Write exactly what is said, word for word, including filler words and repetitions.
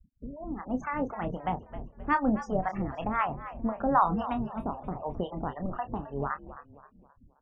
ไม่ใช่หมายถึงแบบถ้ามึงเคลียร์ปัญหาไม่ได้มึงก็รอให้แม่งทั้งสองฝ่ายโอเคกันก่อนแล้วมึงค่อยแต่งดีวะ